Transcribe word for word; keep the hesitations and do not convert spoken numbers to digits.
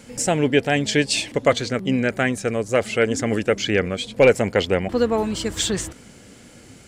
Sam lubię tańczyć, popatrzeć na inne tańce, no zawsze niesamowita przyjemność. Polecam każdemu. Podobało mi się wszystko.